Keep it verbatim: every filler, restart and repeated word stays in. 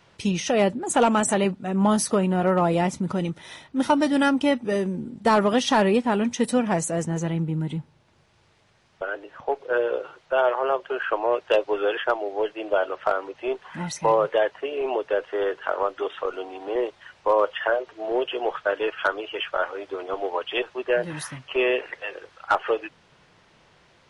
پیش شاید مثلا مسئله ماسک و اینا رو رعایت میکنیم. میخوام بدونم که در واقع شرایط الان چطور هست از نظر این بیماری؟ بله خب در حال همونطور شما در گزارش هم آوردین و الان فرمودین با در طی این مدت تقریبا دو سال و نیمه با چند موج مختلف همه کشورهای دنیا مواجه بودن که افراد